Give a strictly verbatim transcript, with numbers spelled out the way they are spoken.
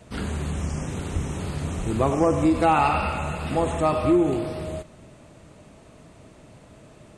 The Bhagavad Gita, most of you